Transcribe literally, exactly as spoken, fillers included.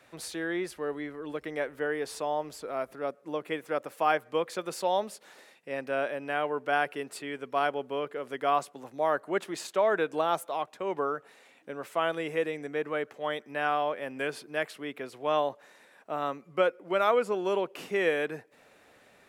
series where we were looking at various psalms uh, throughout, located throughout the five books of the Psalms, and uh, and now we're back into the Bible book of the Gospel of Mark, which we started last October, and we're finally hitting the midway point now, and this next week as well. Um, but when I was a little kid,